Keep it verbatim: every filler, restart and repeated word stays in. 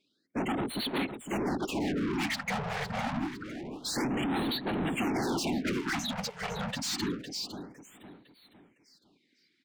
We don't suspect that the Canadian next government certainly not in the financing of the rest of the president.